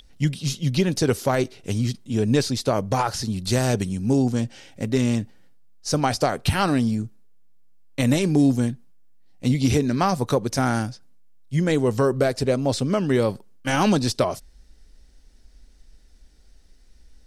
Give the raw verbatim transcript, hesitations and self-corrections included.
You, you you get into the fight and you you initially start boxing, you jab and you moving, and then somebody start countering you and they moving and you get hit in the mouth a couple of times. You may revert back to that muscle memory of, man, I'm gonna just start.